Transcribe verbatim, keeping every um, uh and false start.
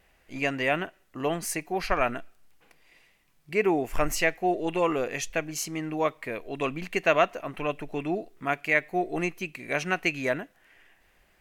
igandean, Lonseko salan. Gero, Frantziako odol establizimenduak odol bilketa bat antolatuko du Makeako onetik gaznategian,